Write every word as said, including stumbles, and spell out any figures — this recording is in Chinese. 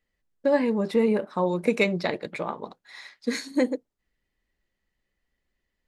对，我觉得有好，我可以跟你讲一个 drama，就是